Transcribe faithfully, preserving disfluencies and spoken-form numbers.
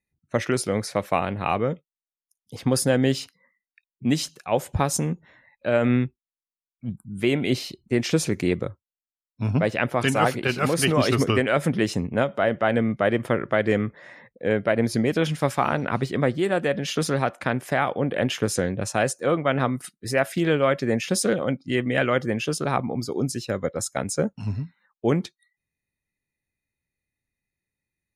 Verschlüsselungsverfahren habe. Ich muss nämlich nicht aufpassen, ähm, wem ich den Schlüssel gebe. Mhm. Weil ich einfach den sage, öf- ich muss nur ich, den öffentlichen, ne? Bei, bei einem, bei dem, bei dem, äh, bei dem symmetrischen Verfahren habe ich immer, jeder, der den Schlüssel hat, kann ver- und entschlüsseln. Das heißt, irgendwann haben sehr viele Leute den Schlüssel und je mehr Leute den Schlüssel haben, umso unsicher wird das Ganze. Mhm. Und